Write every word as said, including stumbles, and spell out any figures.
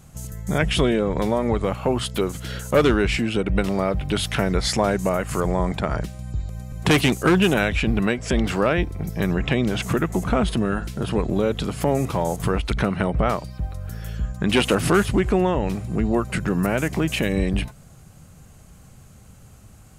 Actually, uh, along with a host of other issues that have been allowed to just kind of slide by for a long time. Taking urgent action to make things right and retain this critical customer is what led to the phone call for us to come help out. In just our first week alone, we worked to dramatically change